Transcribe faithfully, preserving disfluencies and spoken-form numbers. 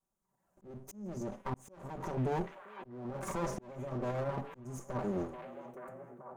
Les tiges en fer raccorder ou en accroche le réverbère disparu.